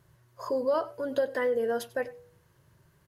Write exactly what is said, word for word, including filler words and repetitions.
Jugó un total de dos partidos.